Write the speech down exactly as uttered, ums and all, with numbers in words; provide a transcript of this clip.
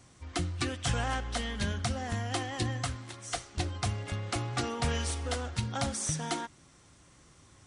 You're trapped in a glass, a whisper of silence.